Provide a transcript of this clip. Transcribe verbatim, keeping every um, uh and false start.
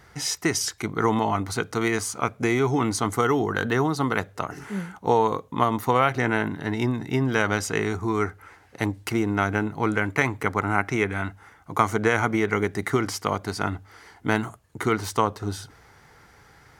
estisk roman på sätt och vis, att det är ju hon som för ordet, det är hon som berättar. Mm. Och man får verkligen en, en in, inlevelse i hur en kvinna i den åldern tänker på den här tiden. Och kanske det har bidragit till kultstatusen. Men kultstatus